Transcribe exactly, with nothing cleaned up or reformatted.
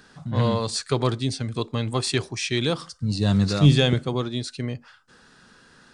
mm-hmm. э, с кабардинцами в тот момент во всех ущельях. С князьями, с да. С князьями кабардинскими.